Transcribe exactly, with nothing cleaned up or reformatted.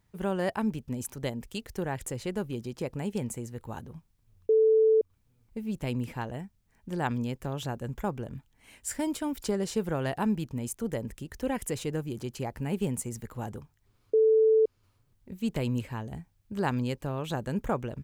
w rolę ambitnej studentki, która chce się dowiedzieć jak najwięcej z wykładu. Witaj, Michale. Dla mnie to żaden problem. Z chęcią wcielę się w rolę ambitnej studentki, która chce się dowiedzieć jak najwięcej z wykładu. Witaj, Michale. Dla mnie to żaden problem.